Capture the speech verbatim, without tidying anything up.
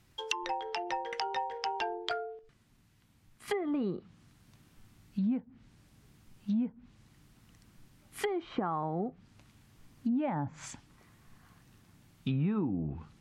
自立 y y 自首 yes you